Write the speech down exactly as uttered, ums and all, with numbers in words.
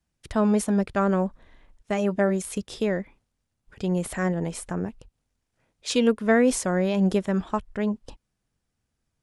told Mister McDonald that you were very sick here, putting his hand on his stomach. She looked very sorry and gave him hot drink.